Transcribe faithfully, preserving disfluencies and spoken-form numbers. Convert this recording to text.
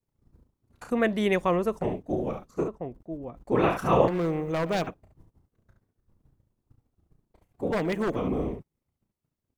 คือมันดีในความรู้สึกของกูอะคือของกูอะกูรักเขาอะมึงแล้วแบบกูบอกไม่ถูกอะมึง